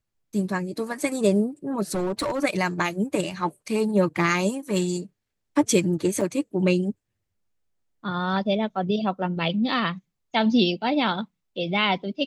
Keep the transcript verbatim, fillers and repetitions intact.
Thỉnh thoảng thì tôi vẫn sẽ đi đến một số chỗ dạy làm bánh để học thêm nhiều cái về phát triển cái sở thích của mình. À, thế là còn đi học làm bánh nữa à? Chăm chỉ quá nhở. Kể ra là tôi thích